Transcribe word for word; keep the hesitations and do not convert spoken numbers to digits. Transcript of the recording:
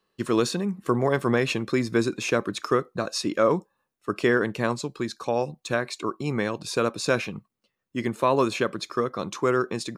Thank you for listening. For more information, please visit the shepherds crook dot co. For care and counsel, please call, text, or email to set up a session. You can follow The Shepherd's Crook on Twitter, Instagram,